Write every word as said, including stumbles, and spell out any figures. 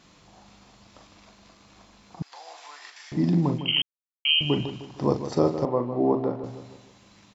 фильмы двадцатого года